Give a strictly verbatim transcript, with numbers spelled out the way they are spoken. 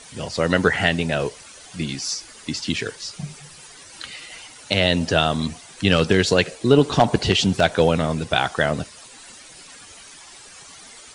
So I remember handing out these these T-shirts, and um, you know, there's like little competitions that go on in the background.